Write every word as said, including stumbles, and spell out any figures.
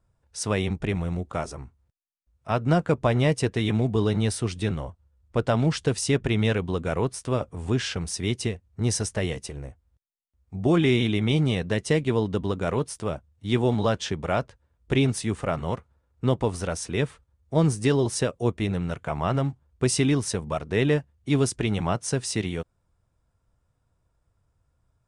своим прямым указом. Однако понять это ему было не суждено, потому что все примеры благородства в высшем свете несостоятельны. Более или менее дотягивал до благородства его младший брат, принц Юфранор, но повзрослев, он сделался опийным наркоманом, поселился в борделе и восприниматься всерьез